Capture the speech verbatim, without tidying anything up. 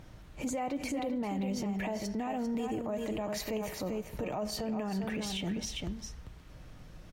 His attitude and manners impressed not only the Orthodox faithful, but also non-Christians.